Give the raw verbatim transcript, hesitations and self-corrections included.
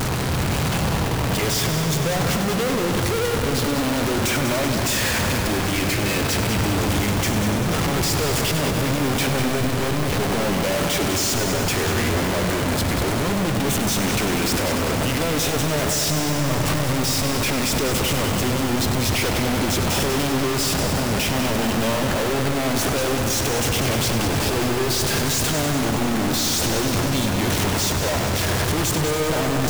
Guess who's back from the dead? There's one another tonight. People of the internet, people of YouTube. I still can't believe you're trying to run for going back to the cemetery. Oh my goodness, people. What are the different cemetery this time? You guys have not seen my previous cemetery stuff count videos. Please check it out. There's a playlist on the channel right now. I organized all of the stuff camps into a playlist. This time we're going to a slightly different spot. First of all, I'm going to